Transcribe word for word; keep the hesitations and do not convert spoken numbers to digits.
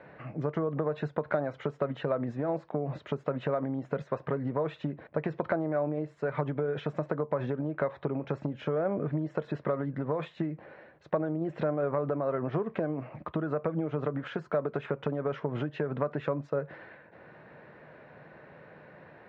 zaczęły odbywać się spotkania z przedstawicielami związku, z przedstawicielami Ministerstwa Sprawiedliwości. Takie spotkanie miało miejsce choćby szesnastego października, w którym uczestniczyłem w Ministerstwie Sprawiedliwości z panem ministrem Waldemarem Żurkiem, który zapewnił, że zrobi wszystko, aby to świadczenie weszło w życie w dwa tysiące